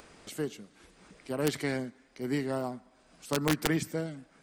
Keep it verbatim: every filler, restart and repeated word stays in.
Desfecho. Queréis que, que diga estoy moi triste,